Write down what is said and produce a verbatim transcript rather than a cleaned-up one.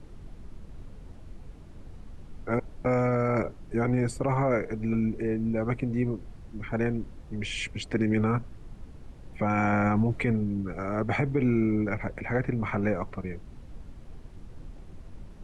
آه يعني الصراحة ال- الأماكن دي حاليا مش مشتري منها. فممكن آه بحب ال- الحاجات المحلية أكتر يعني.